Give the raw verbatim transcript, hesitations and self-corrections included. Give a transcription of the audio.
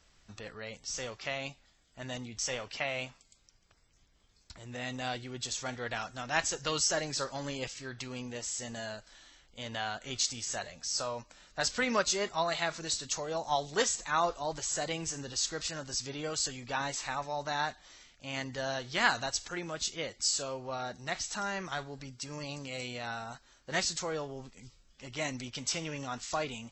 bit rate. Say OK, and then you'd say OK, and then uh, you would just render it out. Now that's those settings are only if you're doing this in a in uh, H D settings. So that's pretty much it, all I have for this tutorial. I'll list out all the settings in the description of this video so you guys have all that. And uh, yeah, that's pretty much it. So uh, next time I will be doing a, uh, the next tutorial will again be continuing on fighting.